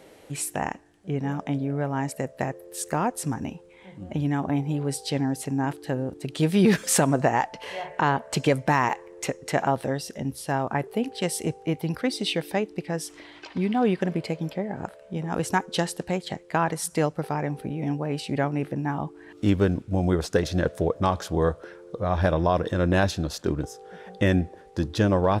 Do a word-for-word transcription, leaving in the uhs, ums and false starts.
that, you know, and you realize that that's God's money, mm-hmm. you know, and he was generous enough to, to give you some of that, uh, to give back to, to others. And so I think just it, it increases your faith because you know you're going to be taken care of. You know, it's not just a paycheck. God is still providing for you in ways you don't even know. Even when we were stationed at Fort Knox, where I had a lot of international students, and the generosity